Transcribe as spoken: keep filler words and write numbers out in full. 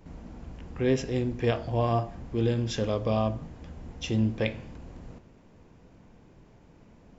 Grace Yin Peck Ha William Shellabear Chin Peng